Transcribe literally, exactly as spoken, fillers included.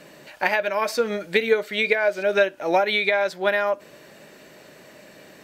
I have an awesome video for you guys. I know that a lot of you guys went out